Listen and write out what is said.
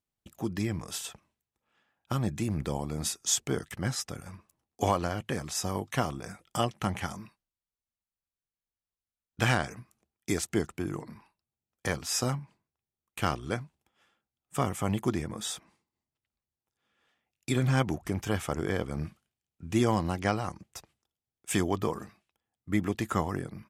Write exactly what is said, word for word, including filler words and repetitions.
Nikodemus. Han är Dimdalens spökmästare och har lärt Elsa och Kalle allt han kan. Det här är Spökbyrån. Elsa, Kalle, farfar Nikodemus. I den här boken träffar du även Diana Galant, Fjodor, bibliotekarien,